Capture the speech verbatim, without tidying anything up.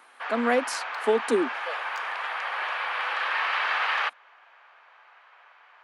Comrades, four two.